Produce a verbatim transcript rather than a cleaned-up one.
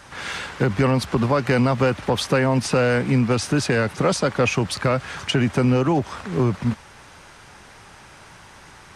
biorąc pod uwagę nawet powstające inwestycje jak Trasa Kaszubska, czyli ten ruch